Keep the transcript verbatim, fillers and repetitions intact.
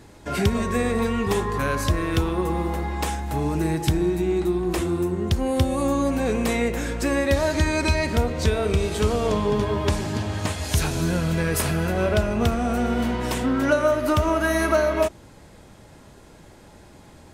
그대 행복하세요 보내드리고 오는 일들야 그대 걱정이죠. 사랑의 사람아 불러도 돼 바보